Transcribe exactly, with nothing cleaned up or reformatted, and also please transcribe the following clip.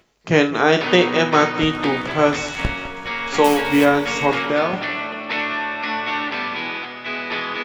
Can I take M R T to Parc Sovereign Hotel?